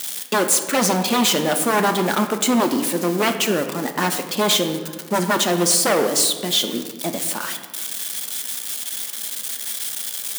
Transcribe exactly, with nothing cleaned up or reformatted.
Its presentation afforded an opportunity for the lecture upon affectation with which I was so especially edified.